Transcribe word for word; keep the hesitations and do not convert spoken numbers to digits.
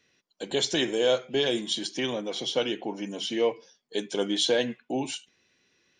Aquesta idea ve a insistir en la necessària coordinació entre disseny, ús